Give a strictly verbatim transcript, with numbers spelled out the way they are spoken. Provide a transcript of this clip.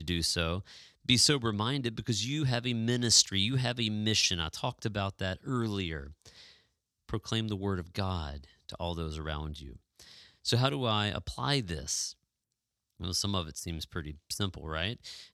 to do so. Be sober-minded because you have a ministry, you have a mission. I talked about that earlier. Proclaim the word of God to all those around you. So how do I apply this? Well, some of it seems pretty simple, right?